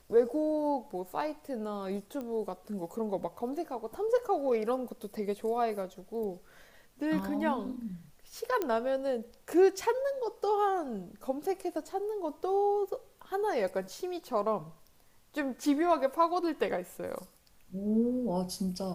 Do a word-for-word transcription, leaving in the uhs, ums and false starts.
외국 뭐 사이트나 유튜브 같은 거 그런 거 막 검색하고 탐색하고 이런 것도 되게 좋아해가지고 늘 그냥 아. 시간 나면은 그 찾는 것 또한 검색해서 찾는 것도 하나의 약간 취미처럼 좀 집요하게 파고들 때가 있어요. 오, 와, 진짜.